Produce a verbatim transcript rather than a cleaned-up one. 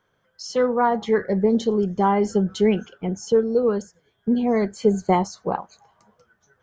Sir Roger eventually dies of drink and Sir Lewis inherits his vast wealth.